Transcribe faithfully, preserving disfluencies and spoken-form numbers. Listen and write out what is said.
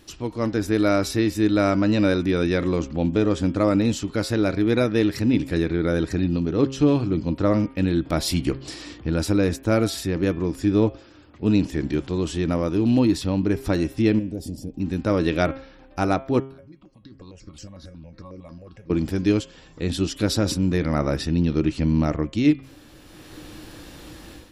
Poco antes de las seis de la mañana del día de ayer, los bomberos entraban en su casa en la Ribera del Genil, calle Ribera del Genil número ocho, lo encontraban en el pasillo. En la sala de estar se había producido un incendio, todo se llenaba de humo y ese hombre fallecía mientras intentaba llegar a la puerta. En poco tiempo, dos personas han encontrado la muerte por incendios en sus casas de Granada. Ese niño de origen marroquí